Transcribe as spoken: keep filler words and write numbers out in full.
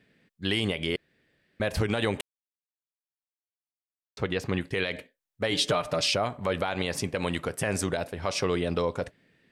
lényegét, mert hogy nagyon hogy ezt mondjuk tényleg be is tartassa, vagy bármilyen szinten mondjuk a cenzúrát, vagy hasonló ilyen dolgokat